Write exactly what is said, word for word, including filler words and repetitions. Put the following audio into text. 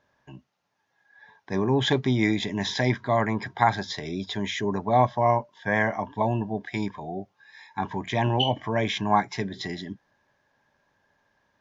They will also be used in a safeguarding capacity to ensure the welfare of vulnerable people and for general operational activities.